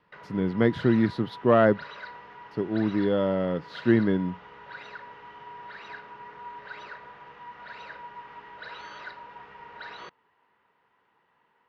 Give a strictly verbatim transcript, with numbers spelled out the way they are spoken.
Listeners, make sure you subscribe to all the uh, streaming